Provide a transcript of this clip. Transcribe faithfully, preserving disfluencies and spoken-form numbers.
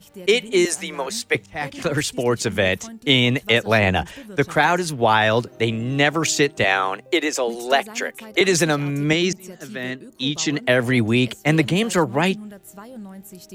It is the most spectacular sports event in Atlanta. The crowd is wild. They never sit down. It is electric. It is an amazing event each and every week, and the games are right